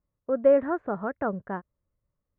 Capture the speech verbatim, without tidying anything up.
ଓ ଦେଢ଼ଶହ ଟଙ୍କା।